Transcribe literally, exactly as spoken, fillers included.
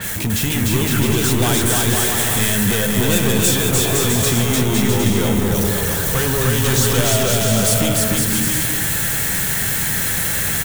Continue to live this life and then live it according to your will. Pray, Lord, you just uh, speak, speak, speak.